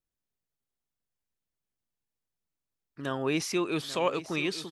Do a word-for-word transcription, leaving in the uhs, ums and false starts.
Não, esse eu, eu só eu conheço